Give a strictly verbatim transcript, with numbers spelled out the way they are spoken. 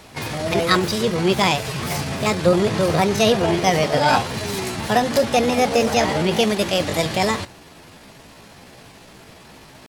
आणि आमची जी भूमिका आहे या दोन्ही दोघांच्याही भूमिका वेगवेगळ्या आहे, परंतु त्यांनी जर त्यांच्या भूमिकेमध्ये काही बदल केला